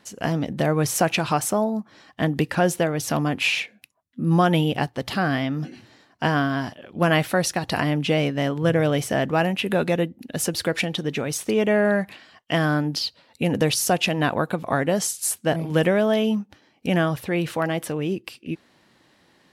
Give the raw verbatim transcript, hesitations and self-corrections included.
I mean, there was such a hustle, and because there was so much money at the time, uh, when I first got to I M J, they literally said, why don't you go get a, a subscription to the Joyce Theater? And, you know, there's such a network of artists that right. literally, you know, three, four nights a week, you